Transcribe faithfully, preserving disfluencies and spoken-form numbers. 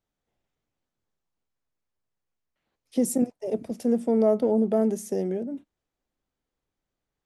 Kesinlikle Apple telefonlarda onu ben de sevmiyorum.